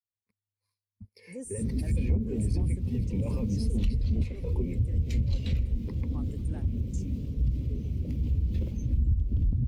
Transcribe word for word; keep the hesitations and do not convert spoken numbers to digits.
La This diffusion de des effectifs de l'Arabie saoudite ne fut pas connue.